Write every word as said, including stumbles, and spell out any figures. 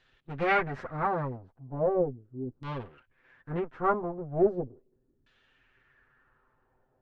There his eyes bulged with horror, and he trembled visibly.